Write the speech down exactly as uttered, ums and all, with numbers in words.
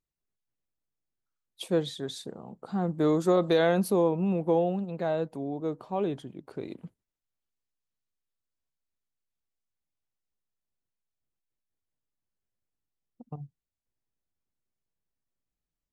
确实是，我看比如说别人做木工，应该读个 college 就可以了。